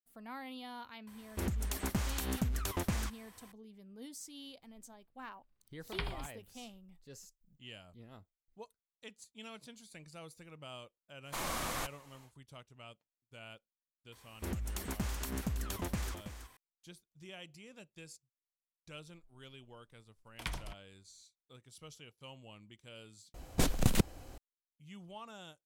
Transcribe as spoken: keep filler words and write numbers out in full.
for Narnia. I'm here to see the king. I'm here to believe in Lucy. And it's like, wow, here for he vibes. Is the king. Just, yeah. Yeah. Well, it's, you know, it's interesting because I was thinking about, and I, I don't remember if we talked about that, this on, on your podcast, but just the idea that this doesn't really work as a franchise, like especially a film one, because you want to,